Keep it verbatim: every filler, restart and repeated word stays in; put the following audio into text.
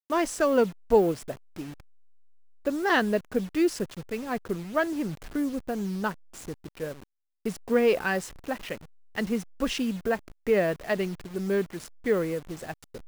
My soul abhors that deed. The man that could do such a thing, I could run him through with a knife, said the German, his grey eyes flashing, and his bushy black beard adding to the murderous fury of his aspect.